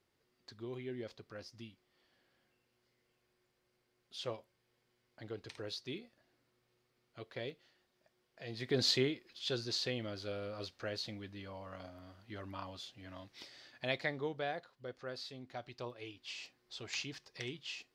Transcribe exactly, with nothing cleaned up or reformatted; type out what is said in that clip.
to go here, you have to press D. So I'm going to press D. Okay. As you can see, it's just the same as uh, as pressing with your uh, your mouse, you know. And I can go back by pressing capital H. So Shift H